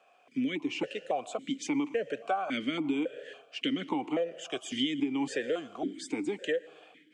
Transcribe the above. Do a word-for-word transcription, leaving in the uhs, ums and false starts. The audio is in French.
Moi, j'étais choqué contre ça. Puis ça m'a pris un peu de temps avant de justement comprendre ce que tu viens d'énoncer là, Hugo. C'est-à-dire que